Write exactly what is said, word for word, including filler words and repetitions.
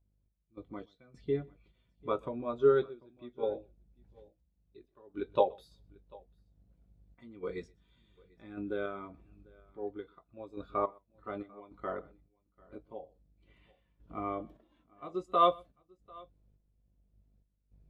not much sense here. But for majority of the people, it probably tops. Anyways, and uh, probably more than half running one card at all. Um, other stuff,